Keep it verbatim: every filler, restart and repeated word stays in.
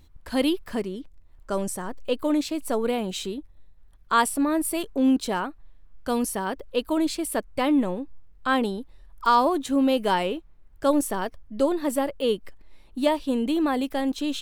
खरी खरी कंसात एकोणीसशे चौऱ्याऐंशी, आसमान से ऊंचा कंसात एकोणीसशे सत्त्याण्णव आणि आओ झूमें गाएं कंसात दोन हजार एक या हिंदी मालिकांची